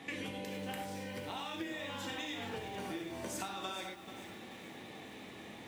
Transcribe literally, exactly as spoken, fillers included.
아멘. 주님 사막